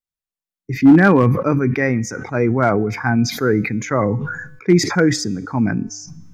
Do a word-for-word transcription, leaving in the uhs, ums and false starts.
If you know of other games that play well with hands-free control, please post in the comments.